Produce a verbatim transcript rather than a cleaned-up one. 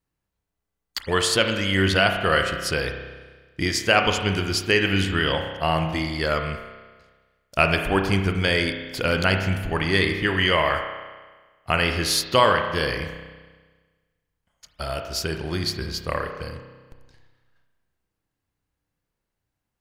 or seventy years after, I should say, the establishment of the State of Israel on the um, on the fourteenth of May, uh, nineteen forty-eight. Here we are on a historic day, uh, to say the least, a historic day.